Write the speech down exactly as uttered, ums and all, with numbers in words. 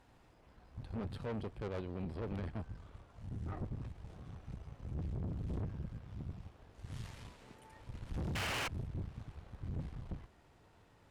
저는 처음 접해가지고 무섭네요.